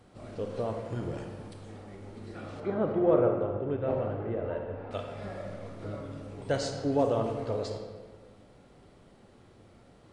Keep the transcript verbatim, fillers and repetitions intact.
Tota, hyvä. Ihan tuoreeltaan tuli tällainen mieleen, että tässä kuvataan tällaista